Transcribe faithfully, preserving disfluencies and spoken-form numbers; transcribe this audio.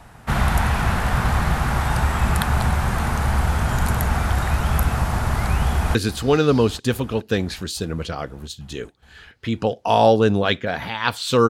Because it's one of the most difficult things for cinematographers to do. People all in like a half circle